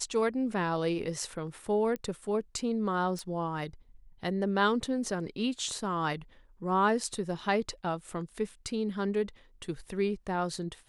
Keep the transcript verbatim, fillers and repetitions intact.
Jordan Valley is from four to fourteen miles wide, and the mountains on each side rise to the height of from fifteen hundred to three thousand